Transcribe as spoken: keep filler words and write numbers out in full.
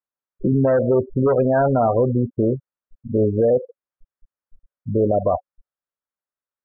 Il n'avait plus rien à redouter des êtres de là-bas.